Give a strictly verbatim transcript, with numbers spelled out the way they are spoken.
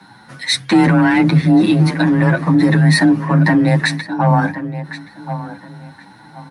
Steroid. He is under observation for the next hour.